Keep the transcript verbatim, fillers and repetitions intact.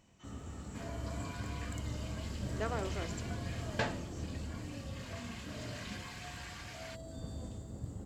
Давай, ужастик.